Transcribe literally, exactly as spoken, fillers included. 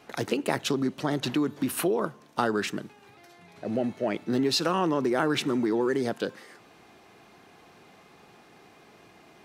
I think actually we planned to do it before Irishman at one point. And then you said, oh, no, the Irishman, we already have to